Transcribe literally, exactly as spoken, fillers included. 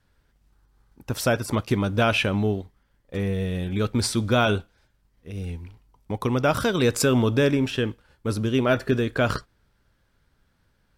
תפסה את עצמה כמדע שאמור אה, להיות מסוגל, אה, כמו כל מדע אחר, לייצר מודלים שמסבירים עד כדי כך